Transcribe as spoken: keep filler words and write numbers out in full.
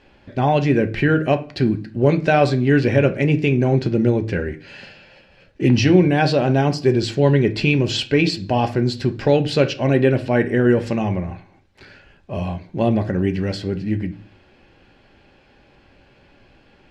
Technology that appeared up to one thousand years ahead of anything known to the military. In June, NASA announced it is forming a team of space boffins to probe such unidentified aerial phenomena. Uh, well, I'm not going to read the rest of it. You could